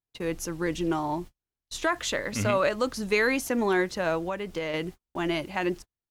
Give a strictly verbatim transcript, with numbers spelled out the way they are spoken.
to its original structure. Mm-hmm. So it looks very similar to what it did when it had its